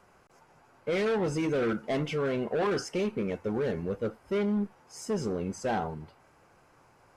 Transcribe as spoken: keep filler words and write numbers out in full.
Air was either entering or escaping at the rim with a thin, sizzling sound.